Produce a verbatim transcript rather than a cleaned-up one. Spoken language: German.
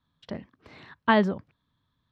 stellen. Also,